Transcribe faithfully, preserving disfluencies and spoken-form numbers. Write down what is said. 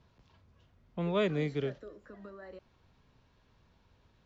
онлайн игры